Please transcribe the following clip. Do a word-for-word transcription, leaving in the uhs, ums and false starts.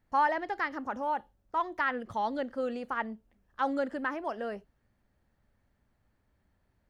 พอแล้วไม่ต้องการคำขอโทษต้องการขอเงินคืนรีฟันเอาเงินคืนมาให้หมดเลย